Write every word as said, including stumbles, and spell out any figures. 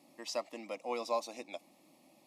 or something, but oil's also hitting the